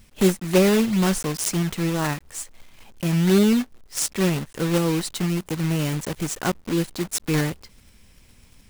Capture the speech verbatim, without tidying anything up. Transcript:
His very muscles seemed to relax, and new strength arose to meet the demands of his uplifted spirit.